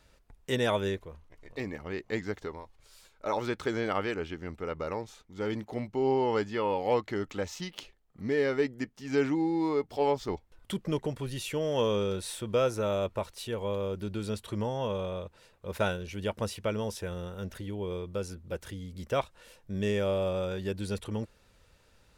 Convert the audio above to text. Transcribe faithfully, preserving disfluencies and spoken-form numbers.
Énervé, quoi. Énervé, exactement. Alors, vous êtes très énervé, là, j'ai vu un peu la balance. Vous avez une compo, on va dire, rock classique, mais avec des petits ajouts provençaux. Toutes nos compositions euh, se basent à partir euh, de deux instruments. Euh, enfin, je veux dire, principalement, c'est un, un trio euh, basse, batterie, guitare. Mais euh, il y a deux instruments.